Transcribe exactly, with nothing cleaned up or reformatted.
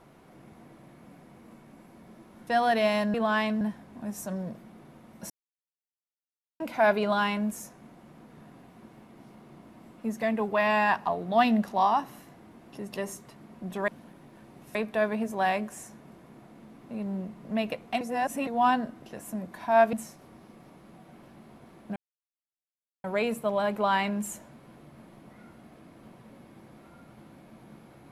Fill it in, line with some curvy lines. He's going to wear a loincloth, which is just draped over his legs. You can make it any size you want, just some curvies. Raise the leg lines.